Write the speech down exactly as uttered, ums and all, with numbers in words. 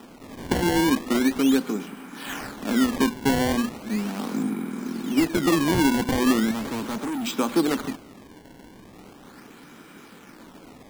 в СНГ тоже. Значит, есть и другие направления нашего сотрудничества, особенно